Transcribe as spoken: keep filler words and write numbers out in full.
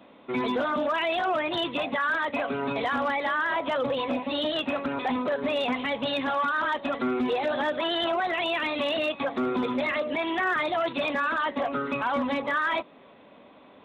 دوم وعيوني جداتم لا ولا قلبي نسيتم بس تصيح في هواكم يا الغبي والعي عليكم تسعد منا لو جناتم او غدات